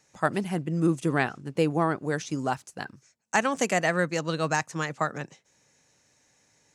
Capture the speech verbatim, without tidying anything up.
apartment had been moved around, that they weren't where she left them. I don't think I'd ever be able to go back to my apartment.